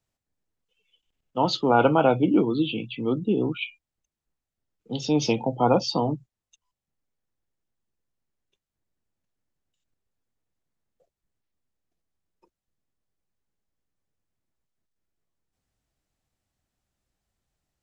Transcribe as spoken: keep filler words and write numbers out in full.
Nossa, lá era maravilhoso, gente. Meu Deus. Assim, sem comparação.